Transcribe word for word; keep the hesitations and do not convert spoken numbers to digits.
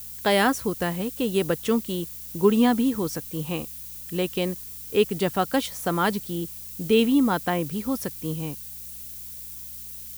कयास होता है कि ये बच्चों की गुड़ियाँ भी हो सकती हैं, लेकिन एक जफाकश समाज की देवी माताएं भी हो सकती हैं।